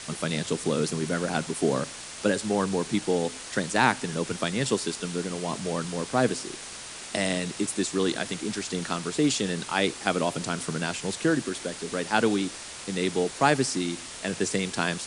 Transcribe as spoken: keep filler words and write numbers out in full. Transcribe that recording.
on financial flows than we've ever had before. But as more and more people transact in an open financial system, they're going to want more and more privacy. And it's this really, I think, interesting conversation. And I have it oftentimes from a national security perspective, right? How do we enable privacy and at the same time